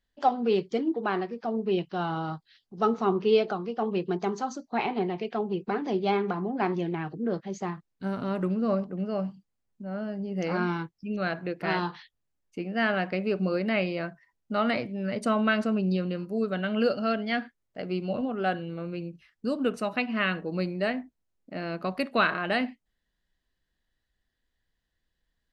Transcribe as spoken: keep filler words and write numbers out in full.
Công việc chính của bà là cái công việc ờ, văn phòng kia, còn cái công việc mà chăm sóc sức khỏe này là cái công việc bán thời gian, bà muốn làm giờ nào cũng được hay sao? Ờ, ờ, đúng rồi, đúng rồi. Nó là như thế. À, Nhưng mà được cái à, chính ra là cái việc mới này à, nó lại lại cho mang cho mình nhiều niềm vui và năng lượng hơn nhá. Tại vì mỗi một lần mà mình giúp được cho khách hàng của mình đấy, ờ, có kết quả đấy.